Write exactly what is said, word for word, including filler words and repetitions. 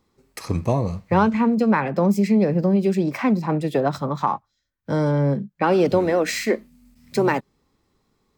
很棒啊。然后他们就买了东西，甚至有些东西就是一看就他们就觉得很好，嗯，然后也都没有试，就买。